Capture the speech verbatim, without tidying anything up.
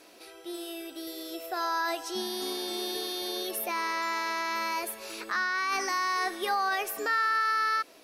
Beautiful Jesus, I love your smile.